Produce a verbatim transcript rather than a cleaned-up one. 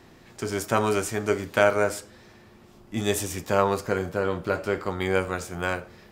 Entonces estamos haciendo guitarras y necesitábamos calentar un plato de comida para cenar.